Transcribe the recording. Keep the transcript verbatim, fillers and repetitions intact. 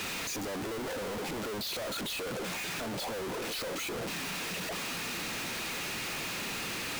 This is Evelyn from Great Staffordshire and Hull, Shropshire.